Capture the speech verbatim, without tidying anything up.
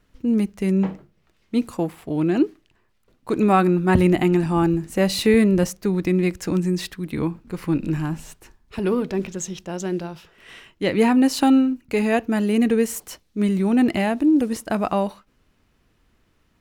mit den Mikrofonen. Guten Morgen, Marlene Engelhorn. Sehr schön, dass du den Weg zu uns ins Studio gefunden hast. Hallo, danke, dass ich da sein darf. Ja, wir haben das schon gehört, Marlene, du bist Millionenerbin, du bist aber auch